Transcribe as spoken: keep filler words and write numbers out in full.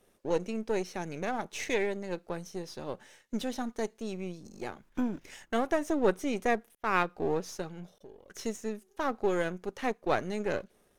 稳定对象，你没办法确认那个关系的时候，你就像在地狱一样。嗯，然后但是我自己在法国生活，其实法国人不太管那个